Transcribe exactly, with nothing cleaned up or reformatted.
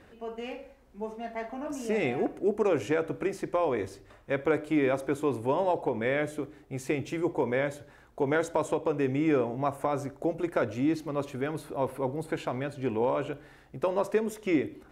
Poder movimentar a economia. Sim, né? o, o projeto principal é esse. É para que as pessoas vão ao comércio, incentive o comércio. O comércio passou a pandemia, uma fase complicadíssima, nós tivemos alguns fechamentos de loja. Então nós temos que